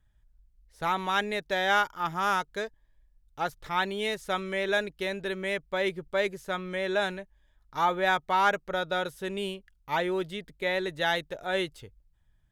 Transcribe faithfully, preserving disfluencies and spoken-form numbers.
सामान्यतया अहाँक स्थानीय सम्मेलन केन्द्रमे पैघ पैघ सम्मेलन आ व्यापार प्रदर्शनी आयोजित कयल जाइत अछि।